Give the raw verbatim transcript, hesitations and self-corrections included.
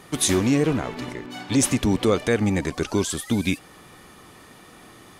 Istruzioni aeronautiche. L'istituto, al termine del percorso studi,